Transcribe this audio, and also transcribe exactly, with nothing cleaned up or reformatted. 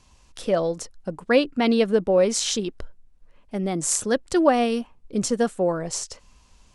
killed a great many of the boy's sheep, and then slipped away into the forest.